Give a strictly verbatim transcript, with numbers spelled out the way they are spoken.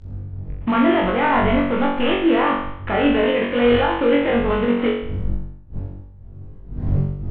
மண்ணுல விளையாடாதேன்னு சொன்னா கேட்டியா? கை விரல் எடுக்கல எல்லாம் தொழிற்சரங்கு வந்துருச்சு.